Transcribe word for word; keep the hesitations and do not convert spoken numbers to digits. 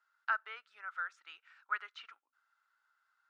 A big university where the Chit...